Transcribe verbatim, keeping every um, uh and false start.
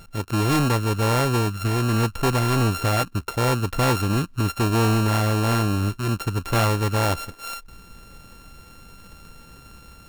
at the end of it all, the examiner put on his hat and called the president, Mister William R. Langley, into the private office.